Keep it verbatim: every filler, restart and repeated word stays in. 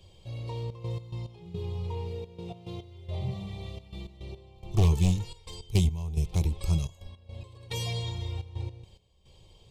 راوی پیمان قریب پناه.